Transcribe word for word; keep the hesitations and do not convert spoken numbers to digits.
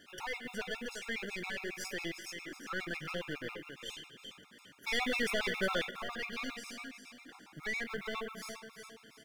Titans of industry in the United States really know this. Families like the Carnegies, Vanderbilts,